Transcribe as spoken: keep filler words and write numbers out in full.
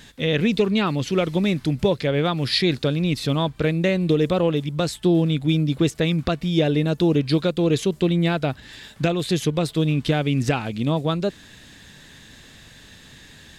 Eh, ritorniamo sull'argomento un po' che avevamo scelto all'inizio, no? Prendendo le parole di Bastoni, quindi questa empatia allenatore-giocatore sottolineata dallo stesso Bastoni in chiave Inzaghi, no? Quando